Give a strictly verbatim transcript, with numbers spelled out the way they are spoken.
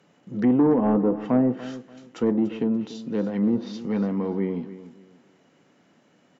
Below are the five traditions that I miss when I'm away.